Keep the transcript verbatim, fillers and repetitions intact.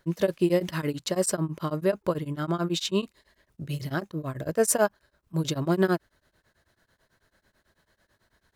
अंत्रकीय धाडीच्या संभाव्य परिणामाविशीं भिरांत वाडत आसा म्हज्या मनांत.